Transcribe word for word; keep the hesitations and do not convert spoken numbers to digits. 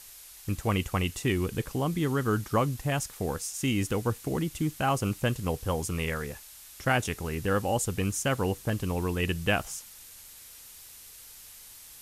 In twenty twenty-two, the Columbia River Drug Task Force seized over forty-two thousand fentanyl pills in the area. Tragically, there have also been several fentanyl-related deaths.